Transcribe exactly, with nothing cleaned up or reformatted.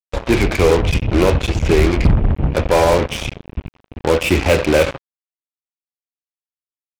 difficult not to think about what she had left